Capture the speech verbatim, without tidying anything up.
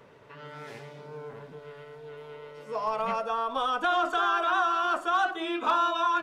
सारा दामादा सारा साथी भावा